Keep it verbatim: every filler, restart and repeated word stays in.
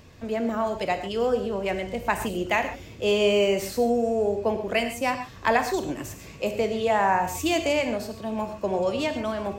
También más operativo y obviamente facilitar eh, su concurrencia a las urnas. Este día siete nosotros hemos como gobierno hemos